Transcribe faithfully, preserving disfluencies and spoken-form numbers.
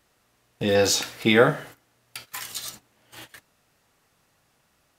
is here.